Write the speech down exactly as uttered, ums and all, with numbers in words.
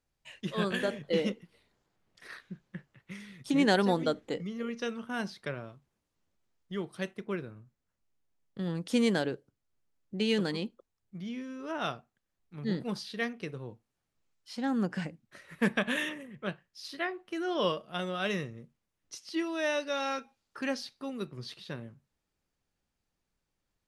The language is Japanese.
いや、うん、だって、え気になるもんだめっちゃみ、って。みのりちゃんの話からよう帰ってこれたな。うん、気になる。理由僕、何？理由は、まあ、うん。僕も知らんけど、知らんのかい。まあ、知らんけど、あの、あれだよね。父親がクラシック音楽の指揮者なのよ。